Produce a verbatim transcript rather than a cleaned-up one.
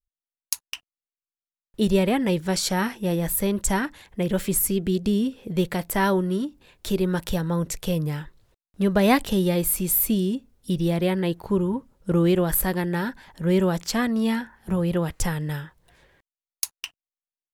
Iria rĩa Naivasha, Yaya Center, Nairobi C B D, Thika Taũni, Kĩrĩma kĩa Mount Kenya. Nyũmba ya K I C C, Iria rĩa Naikuru, Rũĩ rwa Sagana, Rũĩ rwa Chania, Rũĩ rwa Tana.